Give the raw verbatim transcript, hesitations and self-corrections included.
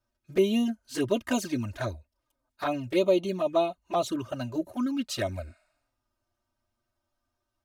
बेयो जोबोद गाज्रि मोनथाव! आं बेबायदि माबा मासुल होनांगौखौनो मिथियामोन!